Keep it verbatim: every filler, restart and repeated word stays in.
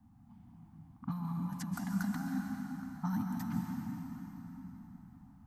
Oh, macam kadang-kadang ah, itu